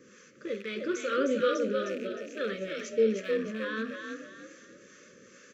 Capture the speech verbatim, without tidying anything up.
Quite bad cause a lot of people also don't like it so like when I explain they're like !huh!